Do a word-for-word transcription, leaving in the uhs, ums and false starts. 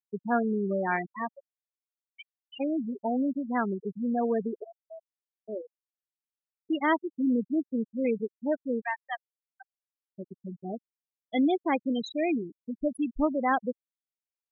to telling me where our apple is. Pay is the only to tell me if you know where the apple is. The African magician carries it carefully wrapped up, said the princess, and this I can assure you, because he pulled it out this